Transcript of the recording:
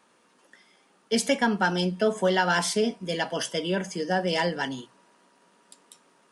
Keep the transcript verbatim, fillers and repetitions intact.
Este campamento fue la base de la posterior ciudad de Albany.